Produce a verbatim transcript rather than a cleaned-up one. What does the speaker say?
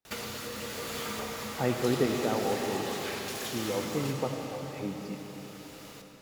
係佢哋教我哋要有經骨氣節。